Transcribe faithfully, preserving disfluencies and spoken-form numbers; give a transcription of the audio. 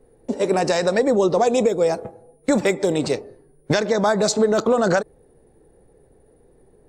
फेंकना चाहिए था। मैं भी बोलता हूं भाई नहीं फेंको यार, क्यों फेंकते हो नीचे, घर के बाहर डस्टबिन रख लो ना, घर